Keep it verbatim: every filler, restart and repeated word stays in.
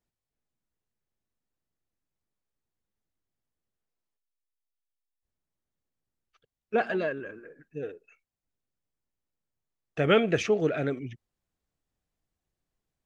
لا لا لا, لا. تمام، ده شغل انا.